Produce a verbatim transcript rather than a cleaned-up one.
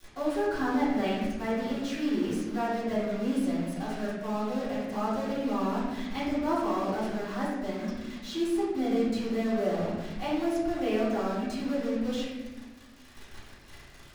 overcome at length by the entreaties rather than the reasons of her father and father-in-law, and above all of her husband, she submitted to their will, and was prevailed on to relinquish